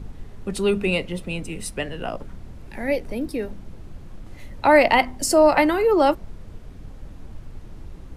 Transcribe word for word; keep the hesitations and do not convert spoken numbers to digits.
which looping it just means you spin it out. All right, thank you. All right, I, so I know you love